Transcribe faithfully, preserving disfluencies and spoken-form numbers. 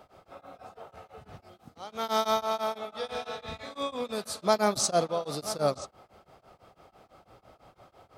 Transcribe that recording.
منم گریونت منم سربازتم